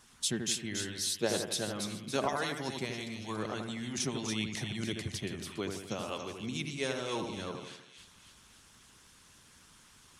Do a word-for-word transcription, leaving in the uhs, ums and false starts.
Search here is that um, the Arieville gang were unusually communicative with uh, with media, you know,